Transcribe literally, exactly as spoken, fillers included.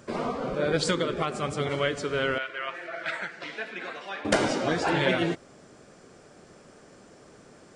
Uh, they've still got the pads on, so I'm going to wait till they're, uh, they're off. You've definitely got the height. Yeah.